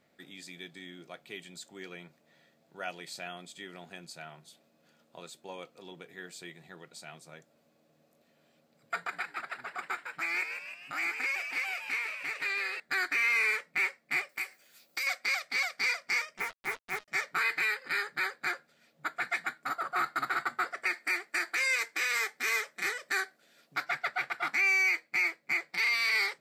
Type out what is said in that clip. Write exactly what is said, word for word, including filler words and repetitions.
easy to do, like Cajun squealing, rattly sounds, juvenile hen sounds. I'll just blow it a little bit here so you can hear what it sounds like.